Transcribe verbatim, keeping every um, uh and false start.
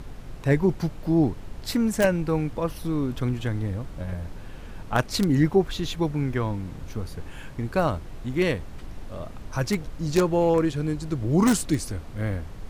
대구 북구 침산동 버스 정류장이에요. 예. 아침 일곱 시 십오 분경 주었어요. 그러니까 이게 어, 아직 잊어버리셨는지도 모를 수도 있어요. 예.